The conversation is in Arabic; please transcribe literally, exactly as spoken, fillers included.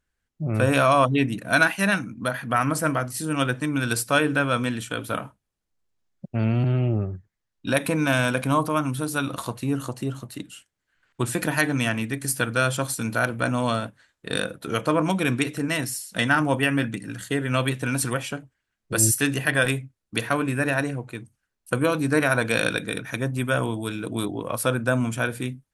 مم. فهي اه هي دي. انا احيانا بح- بعد مثلا بعد سيزون ولا اتنين من الستايل ده بمل شويه بصراحه. مم. لكن لكن هو طبعا المسلسل خطير خطير خطير. والفكره حاجه ان يعني ديكستر ده شخص انت عارف بقى ان هو آه، يعتبر مجرم بيقتل ناس. اي نعم هو بيعمل بي- الخير ان هو بيقتل الناس الوحشه، بس مم. ستيل دي حاجه ايه بيحاول يداري عليها وكده. فبيقعد يداري على جا- على جا- الحاجات دي بقى وال- و- واثار الدم ومش عارف ايه.